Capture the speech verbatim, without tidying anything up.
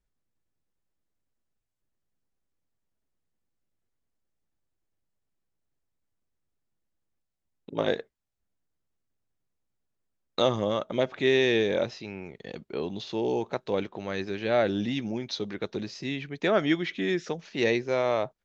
Mas, aham, mas porque, assim, é, eu não sou católico, mas eu já li muito sobre catolicismo e tenho amigos que são fiéis a,